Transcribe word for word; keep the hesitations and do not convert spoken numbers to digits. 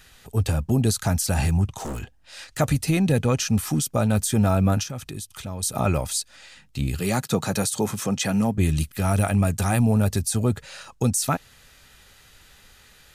unter Bundeskanzler Helmut Kohl. Kapitän der deutschen Fußballnationalmannschaft ist Klaus Allofs. Die Reaktorkatastrophe von Tschernobyl liegt gerade einmal drei Monate zurück und zwei